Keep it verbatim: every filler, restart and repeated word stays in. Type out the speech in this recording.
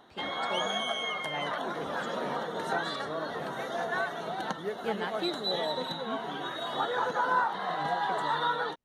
Pink told me that I would yeah, Matthew's a little.